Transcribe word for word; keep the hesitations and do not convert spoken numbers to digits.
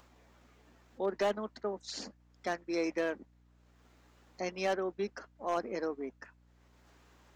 Organotrophs can be either anaerobic or aerobic.